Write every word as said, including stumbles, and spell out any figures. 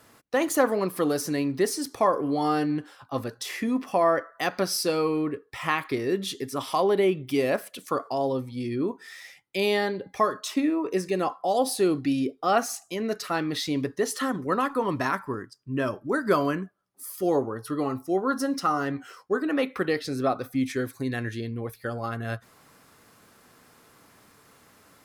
Thanks everyone for listening. This is part one of a two-part episode package. It's a holiday gift for all of you. And part two is going to also be us in the time machine, but this time we're not going backwards. No, we're going forwards. We're going forwards in time. We're going to make predictions about the future of clean energy in North Carolina.